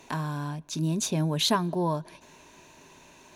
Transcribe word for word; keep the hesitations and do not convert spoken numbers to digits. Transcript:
啊、呃，几年前我上过